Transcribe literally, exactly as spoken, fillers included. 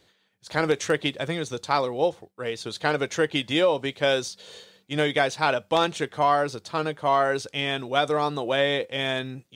it's kind of a tricky, I think it was the Tyler Wolff race. It was kind of a tricky deal because, you know, you guys had a bunch of cars, a ton of cars, and weather on the way, and